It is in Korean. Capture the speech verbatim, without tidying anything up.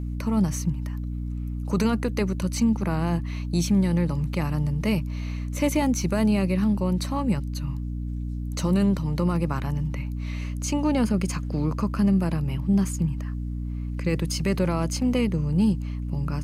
털어놨습니다. 고등학교 때부터 친구라 이십 년을 넘게 알았는데 세세한 집안 이야기를 한 건 처음이었죠. 저는 덤덤하게 말하는데 친구 녀석이 자꾸 울컥하는 바람에 혼났습니다. 그래도 집에 돌아와 침대에 누우니 뭔가